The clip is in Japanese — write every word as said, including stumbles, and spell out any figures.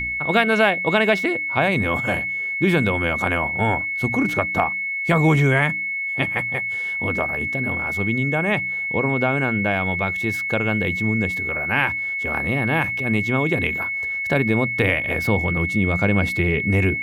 お金なさい、お金貸して。早いねおい。どうしたんだおめえは金を。うん、そっくり使った。ひゃくごじゅうえん驚いたねお前、遊び人だね。俺もダメなんだよ、もう博打すっからかんだ一文な人からな。しょうがねえやな、今日は寝ちまおうじゃねえか。二人でもって、えー、双方のうちに別れまして寝る。